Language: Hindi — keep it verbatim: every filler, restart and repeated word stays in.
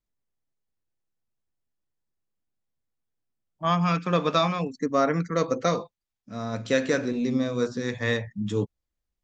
हाँ हाँ, थोड़ा बताओ ना उसके बारे में, थोड़ा बताओ। आ, क्या क्या दिल्ली में वैसे है जो